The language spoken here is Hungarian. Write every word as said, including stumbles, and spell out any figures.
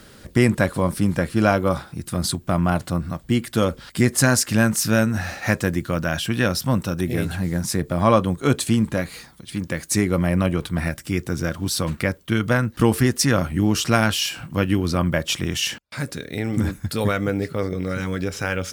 Péntek van, fintek világa, itt van Szuppán Márton a Píktől. kétszázkilencvenhetedik adás, ugye? Azt mondtad? Igen, igen, szépen haladunk. Öt fintek, vagy fintek cég, amely nagyot mehet kétezer-huszonkettőben. Profécia, jóslás, vagy józan becslés? Hát én tovább mennék, azt gondolnám, hogy a száraz